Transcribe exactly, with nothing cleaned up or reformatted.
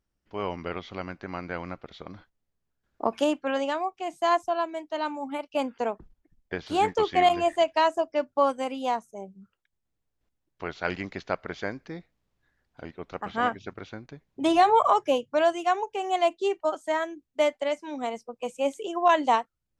Pues bombero solamente mande a una persona. Ok, pero digamos que sea solamente la mujer que entró. Eso es ¿Quién tú crees en imposible. ese caso que podría ser? Pues alguien que está presente, hay otra persona que Ajá. esté presente. Digamos, ok, pero digamos que en el equipo sean de tres mujeres, porque si es igualdad,